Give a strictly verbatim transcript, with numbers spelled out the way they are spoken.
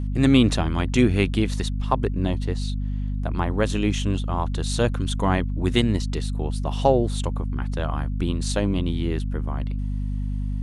In the meantime, I do here give this public notice that my resolutions are to circumscribe within this discourse the whole stock of matter I have been so many years providing.